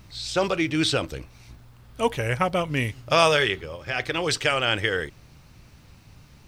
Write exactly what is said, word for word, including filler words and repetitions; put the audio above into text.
Somebody do something. Okay, how about me? Oh, there you go. I can always count on Harry.